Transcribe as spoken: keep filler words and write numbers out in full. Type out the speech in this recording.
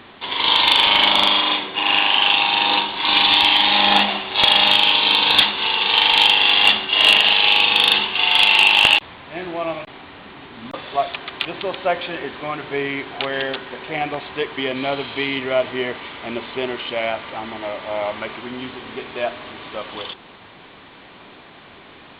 And what I'm like this little section is going to be where the candlestick be another bead right here, and the center shaft I'm going to uh, make it. We can use it to get depth and stuff with.